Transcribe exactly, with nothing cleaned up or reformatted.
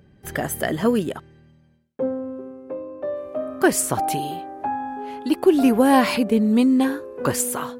بودكاست الهوية. قصتي، لكل واحد منا قصة.